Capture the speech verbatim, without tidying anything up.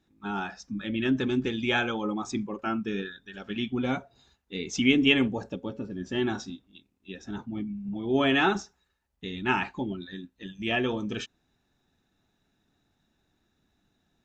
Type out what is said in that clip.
nada, es eminentemente el diálogo lo más importante de, de la película. Eh, si bien tienen puestas, puestas en escenas y, y, y escenas muy, muy buenas, eh, nada, es como el, el, el diálogo entre ellos.